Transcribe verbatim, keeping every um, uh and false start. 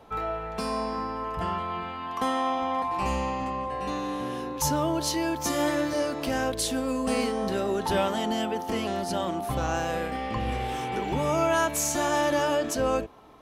Don't you dare look out your window, darling, everything's on fire. The war outside our door